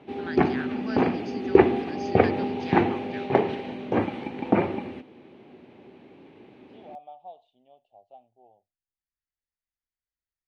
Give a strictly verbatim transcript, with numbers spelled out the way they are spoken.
慢慢加，不会一次就可能十分钟加好这样。其实我还蛮好奇，你有挑战过